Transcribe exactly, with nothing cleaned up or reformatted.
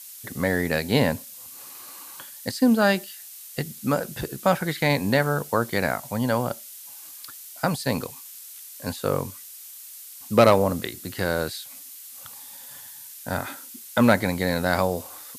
married again. It seems like it motherfuckers can't never work it out. Well, you know what? I'm single, and so, but I want to be because uh, I'm not going to get into that whole